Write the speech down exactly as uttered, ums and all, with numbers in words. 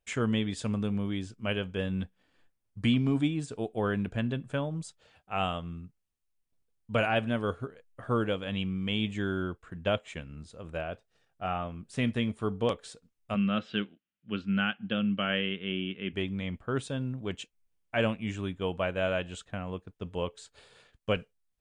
sure maybe some of the movies might have been B movies or, or independent films. Um, but I've never he- heard of any major productions of that. Um, same thing for books, unless it was not done by a, a big name person, which I don't usually go by that. I just kind of look at the books. But